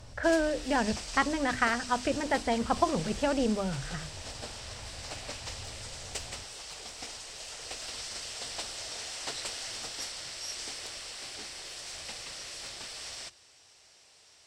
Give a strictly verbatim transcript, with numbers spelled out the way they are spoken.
คือเดี๋ยวแป๊บนึงนะคะออฟฟิศมันจะเจ๊งเพราะพวกหนูไปเที่ยวดีมเวิร์ค่ะ